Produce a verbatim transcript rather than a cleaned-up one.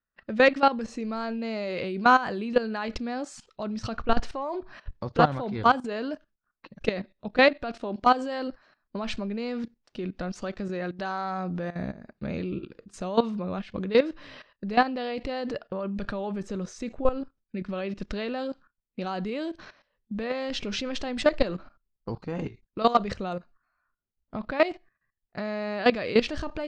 וכבר בסימן אימה, Little Nightmares, עוד משחק פלטפורם, פלטפורם פאזל, כן, אוקיי, פלטפורם פאזל, ממש מגניב, כאילו אתה משחק כזה ילדה במייל צהוב, ממש מגניב, די underrated, אבל בקרוב יצא לו סיקוול, אני כבר ראיתי את הטריילר, נראה אדיר, ב-שלושים ושתיים שקל. אוקיי. לא רע בכלל. אוקיי? רגע, יש לך פלייסטיישן?